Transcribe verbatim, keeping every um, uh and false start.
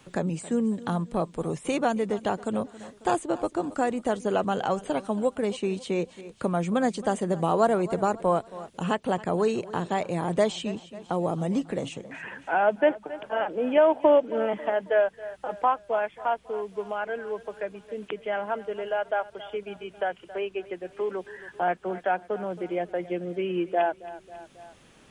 کمیسیون هم په پروسې باندې د ټاکنو تاسو په کوم کاری طرز العمل او سره کوم وکړی شي چې کوم مجمنه چې تاسو د باور او اعتبار په حق لکوي هغه اعاده شي او عملی کړی شي. یو خو د پاک اشخاصو ګمارل و په کمیسیون کې چې الحمدلله دا خوشي وي دي تاسو په کې چې د ټولو ټول ټاکنو د ریاست جمهوریت دا